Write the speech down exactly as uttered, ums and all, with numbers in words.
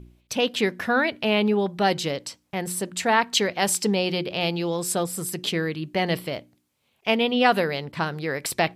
Take your current annual budget and subtract your estimated annual Social Security benefit and any other income you're expecting